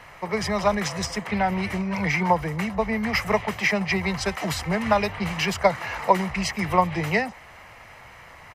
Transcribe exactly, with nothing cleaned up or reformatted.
związanych z dyscyplinami zimowymi, bowiem już w roku tysiąc dziewięćset ósmym na letnich Igrzyskach Olimpijskich w Londynie